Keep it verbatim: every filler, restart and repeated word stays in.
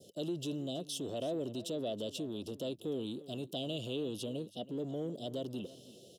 अलीजींना सुहरावर्दीच्या वादाची वैधताय कळ्ळी आनी ताणें हे येवजणेक आपलो मौन आदार दिलो.